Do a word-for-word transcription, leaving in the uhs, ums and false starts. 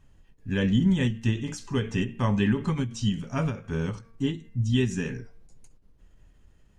La ligne a été exploitée par des locomotives à vapeur et diesel.